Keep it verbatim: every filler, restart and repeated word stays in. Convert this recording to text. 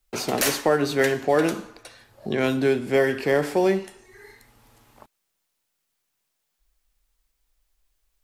So this part is very important. You want to do it very carefully.